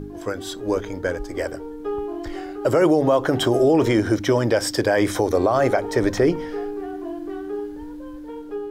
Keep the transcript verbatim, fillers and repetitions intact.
conference Working Better Together. A very warm welcome to all of you who've joined us today for the live activity.